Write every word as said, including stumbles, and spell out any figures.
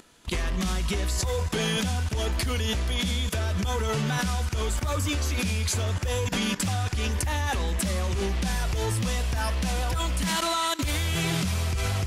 Get my gifts, open up, what could it be? That motor mouth, those rosy cheeks, a baby talking tattletale who babbles without fail. Don't tattle on me.